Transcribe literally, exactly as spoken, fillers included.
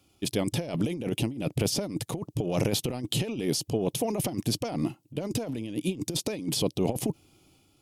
Just det, en tävling där du kan vinna ett presentkort på restaurang Kellys på tvåhundrafemtio spänn. Den tävlingen är inte stängd så att du har fort